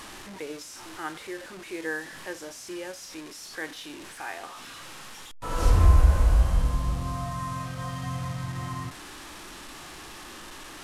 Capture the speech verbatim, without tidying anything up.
base onto your computer as a C S V spreadsheet file.